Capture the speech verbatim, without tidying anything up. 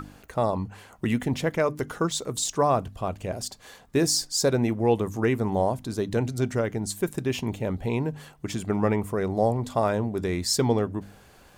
Com, where you can check out the Curse of Strahd podcast. This, set in the world of Ravenloft, is a Dungeons and Dragons fifth edition campaign, which has been running for a long time with a similar group.